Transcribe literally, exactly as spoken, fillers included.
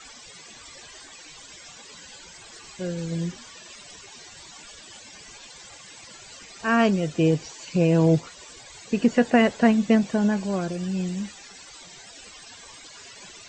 Hum. Ai, meu Deus do céu. O que que você tá, tá inventando agora, menina?